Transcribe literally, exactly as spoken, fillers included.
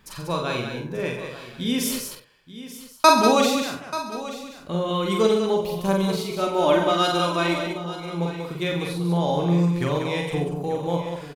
사과가 있는데 이 이 사과가 무엇이냐? 무엇이냐? 어 이거는 뭐 비타민 C가 뭐 얼마가 들어가 있고 뭐 그게 무슨 뭐 어느 병에 좋고 뭐